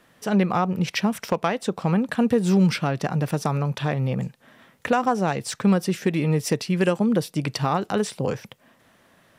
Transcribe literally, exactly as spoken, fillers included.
es an dem Abend nicht schafft, vorbeizukommen, kann per Zoom-Schalte an der Versammlung teilnehmen. Clara Seitz kümmert sich für die Initiative darum, dass digital alles läuft.